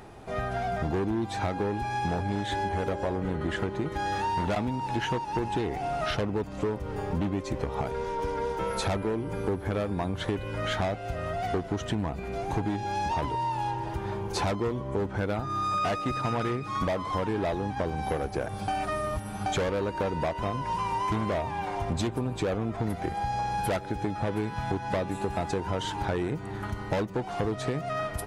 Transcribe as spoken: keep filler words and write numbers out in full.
গরু, ছাগল, মহিষ, ভেড়া পালনের বিষয়টি গ্রামীণ কৃষক পর্যায়ে সর্বত্র বিবেচিত হয়। ছাগল ও ভেড়ার মাংসের স্বাদ ও পুষ্টিমান খুবই ভালো। ছাগল ও ভেড়া একই খামারে বা ঘরে লালন পালন করা যায়। চর এলাকার বাতান কিংবা যে কোনো চারণভূমিতে প্রাকৃতিকভাবে উৎপাদিত কাঁচা ঘাস খাইয়ে অল্প খরচে